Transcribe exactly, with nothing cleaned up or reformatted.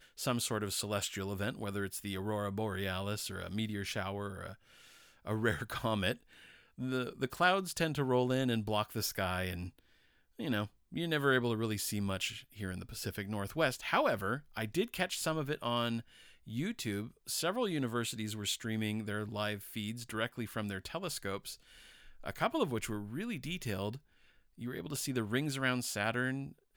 some sort of celestial event, whether it's the aurora borealis or a meteor shower or a, a rare comet, the the clouds tend to roll in and block the sky, and, you know, you're never able to really see much here in the Pacific Northwest. However, I did catch some of it on YouTube. Several universities were streaming their live feeds directly from their telescopes, a couple of which were really detailed. You were able to see the rings around Saturn